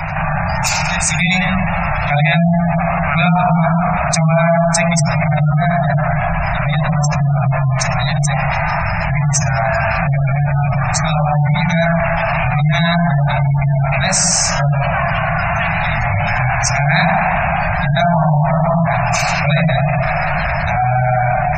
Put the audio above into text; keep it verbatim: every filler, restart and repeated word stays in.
Di sini kalian coba cek Instagram ada, tapi ada Instagram, caranya cek, mungkin bisa kalau lagi juga punya les. Sekarang kita mau berdoa, boleh kan?